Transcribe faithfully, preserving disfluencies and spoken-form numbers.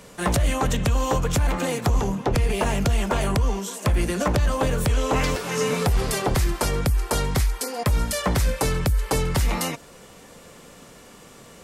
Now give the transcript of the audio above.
I tell you what to do, but try to play it cool. Baby, I ain't playing by your rules. Everything look better with a view.